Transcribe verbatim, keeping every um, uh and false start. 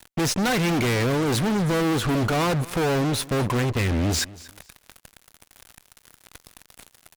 Miss Nightingale is one of those whom God forms for great ends.